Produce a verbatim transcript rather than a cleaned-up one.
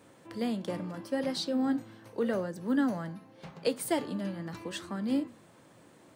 پلین گرماتیا لشیوان و لوازبونوان. اکثر ایناینا نخوشخانه